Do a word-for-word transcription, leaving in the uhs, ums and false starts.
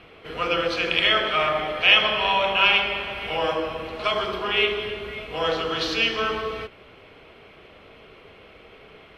Whether it's in air, uh, Bama ball at night, or cover three, or as a receiver,